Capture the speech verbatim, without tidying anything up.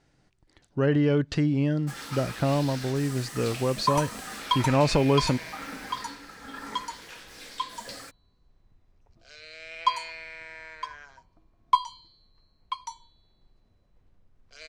radio t n dot com, I believe, is the website. You can also listen.